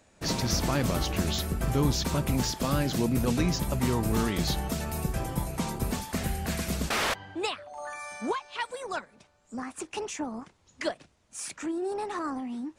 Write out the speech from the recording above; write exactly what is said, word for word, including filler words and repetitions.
To Spybusters, those fucking spies will be the least of your worries. Now, what have we learned? Lots of control. Good. Screaming and hollering.